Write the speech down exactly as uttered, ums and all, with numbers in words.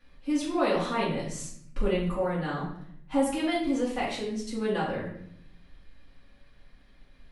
His Royal Highness, put in Coronel, has given his affections to another.